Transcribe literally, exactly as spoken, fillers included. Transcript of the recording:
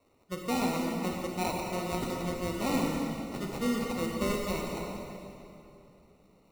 The band has prepared for Mister Mister Band to please take their